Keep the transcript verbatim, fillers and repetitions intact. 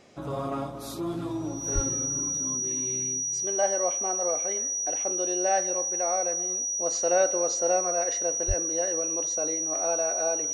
بسم الله الرحمن الرحيم الحمد لله رب العالمين والصلاة والسلام على أشرف الأنبياء والمرسلين وعلى آله